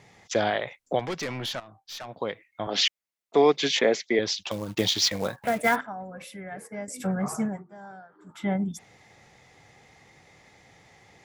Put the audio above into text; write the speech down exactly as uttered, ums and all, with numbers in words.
在广播节目上相会，然后多支持 S B S 中文电视新闻。大家好，我是 S B S 中文新闻的主持人李。